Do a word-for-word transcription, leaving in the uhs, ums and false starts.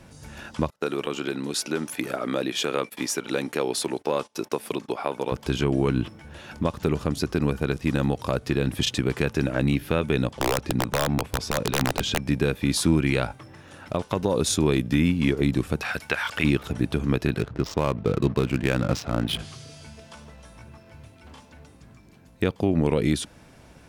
مقتل رجل مسلم في أعمال شغب في سريلانكا والسلطات تفرض حظر التجول. مقتل خمسة وثلاثين مقاتلا في اشتباكات عنيفة بين قوات النظام وفصائل متشددة في سوريا. القضاء السويدي يعيد فتح التحقيق بتهمة الاغتصاب ضد جوليان أسانج. يقوم رئيس